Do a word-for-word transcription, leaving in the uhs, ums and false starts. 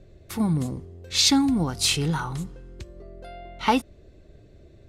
父母生我劬劳，孩